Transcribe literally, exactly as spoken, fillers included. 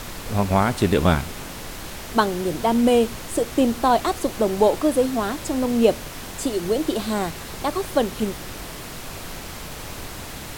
hoang hóa trên địa bàn. Bằng niềm đam mê, sự tìm tòi áp dụng đồng bộ cơ giới hóa trong nông nghiệp, chị Nguyễn Thị Hà đã góp phần hình